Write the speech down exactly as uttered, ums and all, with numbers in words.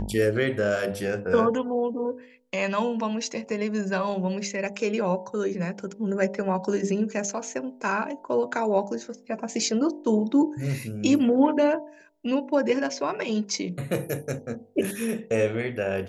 É verdade, aham. Todo mundo, eh, não vamos ter televisão, vamos ter aquele óculos, né, todo mundo vai ter um óculosinho que é só sentar e colocar o óculos, você já tá assistindo tudo, e Uhum. muda no poder da sua mente. É verdade.